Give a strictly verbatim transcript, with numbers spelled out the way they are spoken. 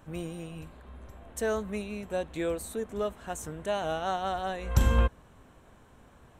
me, tell me that your sweet love hasn't died.